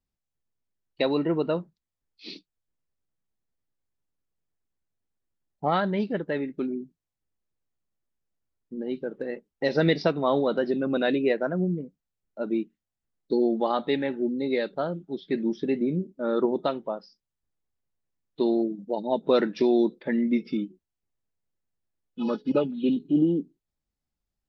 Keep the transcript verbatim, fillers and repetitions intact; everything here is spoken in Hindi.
क्या बोल रहे हो बताओ। हाँ नहीं करता है बिल्कुल भी। नहीं करता है। ऐसा मेरे साथ वहां हुआ था जब मैं मनाली गया था ना घूमने अभी। तो वहां पे मैं घूमने गया था उसके दूसरे दिन अ, रोहतांग पास। तो वहां पर जो ठंडी थी, मतलब बिल्कुल